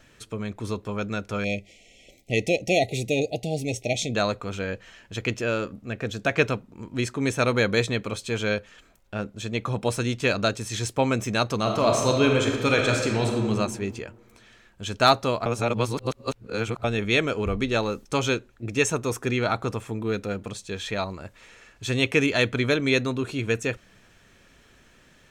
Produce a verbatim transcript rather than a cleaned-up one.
spomienku zodpovedné, to je Hej, to, to je akože, to, od toho sme strašne ďaleko, že, že keď, keďže takéto výskumy sa robia bežne proste, že, že niekoho posadíte a dáte si, že spomen si na to, na to a sledujeme, že ktoré časti mozgu mu zasvietia. Že táto, že vieme urobiť, ale to, že kde sa to skrýva, ako to funguje, to je proste šialné. Že niekedy aj pri veľmi jednoduchých veciach